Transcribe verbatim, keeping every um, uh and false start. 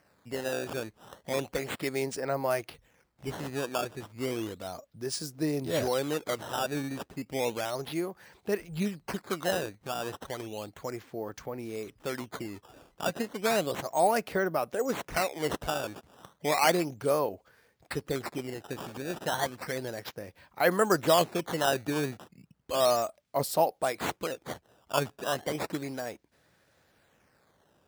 dinners and, and Thanksgivings, and I'm like, this is what life is really about. This is the enjoyment yeah. of having these people around you that you took for granted. God is twenty-one, twenty-four, twenty-eight, thirty-two. I took for granted. All I cared about, there was countless times where I didn't go to Thanksgiving and Christmas because I had to train the next day. I remember John Fitz and I doing uh, assault bike splits on, on Thanksgiving night.